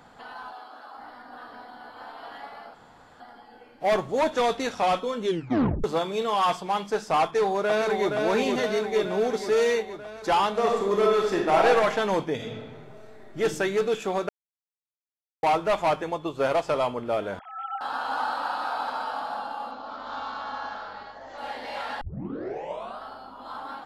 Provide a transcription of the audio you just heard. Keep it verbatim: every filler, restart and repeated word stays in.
और वो चौथी खातून जिनको जमीन और आसमान से साते हो रहे हैं, ये वही हैं जिनके नूर से चांद और सूरज और सितारे रोशन होते हैं। ये सैयदुल शुहदा वालिदा फातिमा ज़हरा सलामुल्लाह अलैहा।